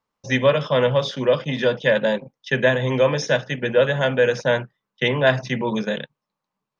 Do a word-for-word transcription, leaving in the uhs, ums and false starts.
از دیوار خانه‌ها سوراخی ایجاد کردند که در هنگام سختی به داد هم برسند که این قحطی بگذرد.